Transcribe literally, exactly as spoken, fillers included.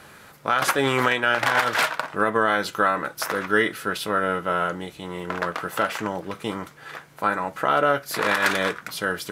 Last thing you might not have, rubberized grommets. They're great for sort of uh, making a more professional looking final product, and it serves the